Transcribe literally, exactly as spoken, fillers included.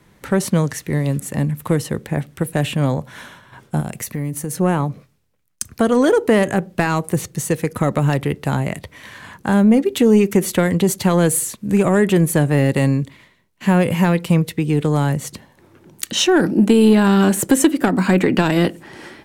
personal experience and, of course, her pe- professional uh, experience as well. But a little bit about the specific carbohydrate diet. Uh, maybe, Julie, you could start and just tell us the origins of it and how it, how it came to be utilized. Sure. The uh, specific carbohydrate diet